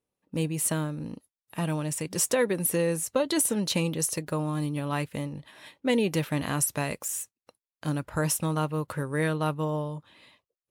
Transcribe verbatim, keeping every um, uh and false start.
maybe some, I don't want to say disturbances, but just some changes to go on in your life in many different aspects on a personal level, career level,